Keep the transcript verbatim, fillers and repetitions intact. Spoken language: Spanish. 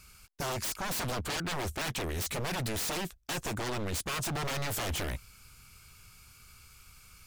They exclusively partner with factories committed to safe, ethical, and responsible manufacturing.